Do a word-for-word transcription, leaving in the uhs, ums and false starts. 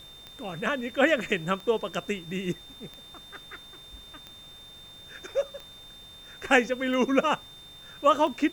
ก่อนหน้านี้ก็ยังเห็นทำตัวปกติดีใครจะไม่รู้ล่ะว่าเขาคิด